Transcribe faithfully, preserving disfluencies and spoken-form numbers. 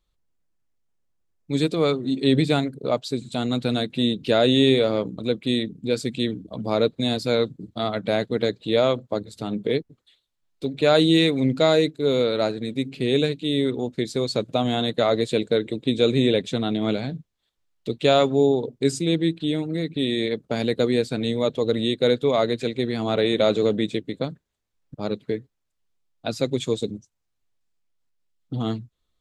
मुझे तो ये भी जान आपसे जानना था ना कि क्या ये अ, मतलब कि जैसे कि भारत ने ऐसा अटैक वटैक किया पाकिस्तान पे, तो क्या ये उनका एक अ, राजनीतिक खेल है कि वो फिर से वो सत्ता में आने का आगे चलकर, क्योंकि जल्द ही इलेक्शन आने वाला है, तो क्या वो इसलिए भी किए होंगे कि पहले कभी ऐसा नहीं हुआ, तो अगर ये करे तो आगे चल के भी हमारा ही राज होगा बीजेपी का भारत पे, ऐसा कुछ हो सकता। हाँ।